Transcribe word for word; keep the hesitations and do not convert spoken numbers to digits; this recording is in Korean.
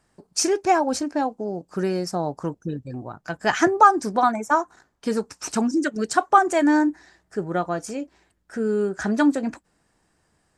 실패하고 실패하고 그래서 그렇게 된 거야. 그러니까 그 한 번, 두 번 해서 계속 정신적, 첫 번째는 그 뭐라고 하지? 그 감정적인